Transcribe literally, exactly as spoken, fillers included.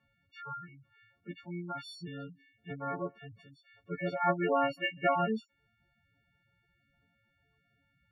time between my sin and my repentance, because I realize that God is